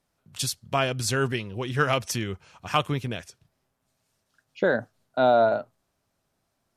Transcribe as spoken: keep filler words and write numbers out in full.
just by observing what you're up to, how can we connect? Sure. Uh,